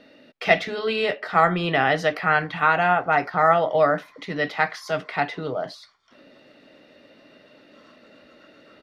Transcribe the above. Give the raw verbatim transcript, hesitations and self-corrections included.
Catulle Carmina is a cantata by Carl Orff to the texts of Catullus.